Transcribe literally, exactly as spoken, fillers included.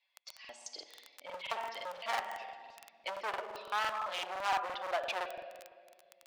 test and test and test until finally we were able to let Jordan